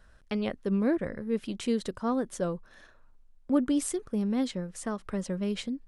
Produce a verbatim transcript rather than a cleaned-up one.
And yet the murder, if you choose to call it so, would be simply a measure of self-preservation.